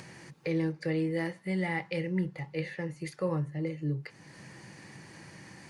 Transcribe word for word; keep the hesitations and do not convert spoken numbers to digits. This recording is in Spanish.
En la actualidad de la ermita es Francisco González Luque.